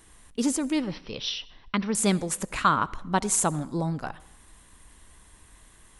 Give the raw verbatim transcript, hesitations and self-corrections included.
It is a river fish and resembles the carp but is somewhat longer.